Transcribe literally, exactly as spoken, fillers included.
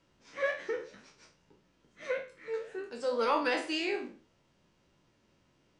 It's a little messy.